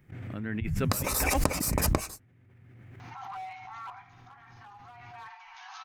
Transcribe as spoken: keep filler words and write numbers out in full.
underneath somebody's house.